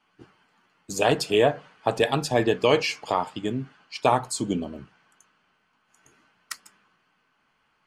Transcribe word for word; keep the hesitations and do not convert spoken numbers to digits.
Seither hat der Anteil der Deutschsprachigen stark zugenommen.